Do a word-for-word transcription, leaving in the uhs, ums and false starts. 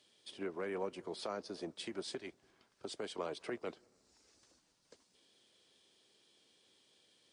Institute of Radiological Sciences in Chiba City for specialised treatment.